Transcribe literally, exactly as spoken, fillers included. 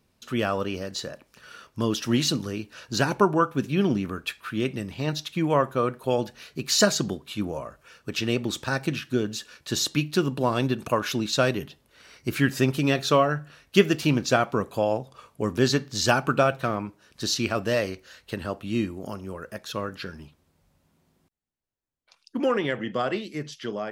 reality headset. Most recently, Zappar worked with Unilever to create an enhanced Q R code called Accessible Q R, which enables packaged goods to speak to the blind and partially sighted. If you're thinking X R, give the team at Zappar a call or visit zappar dot com to see how they can help you on your X R journey. Good morning, everybody. It's July